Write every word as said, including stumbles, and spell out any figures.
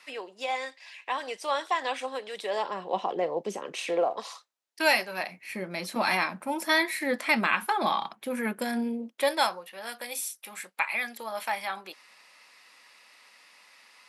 有烟，然后你做完饭的时候你就觉得啊，我好累，我不想吃了。对对，是没错。哎呀，中餐是太麻烦了，就是跟真的，我觉得跟西就是白人做的饭相比，